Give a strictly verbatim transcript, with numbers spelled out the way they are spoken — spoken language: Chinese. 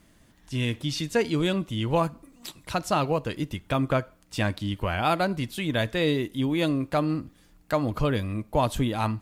其实在游泳池，我较早我就一直感觉真奇怪啊！咱伫水内底游泳，敢敢有可能挂喙暗？